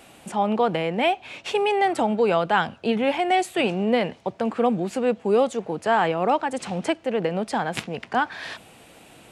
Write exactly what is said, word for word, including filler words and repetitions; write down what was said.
선거 내내 힘 있는 정부 여당, 일을 해낼 수 있는 어떤 그런 모습을 보여주고자 여러 가지 정책들을 내놓지 않았습니까?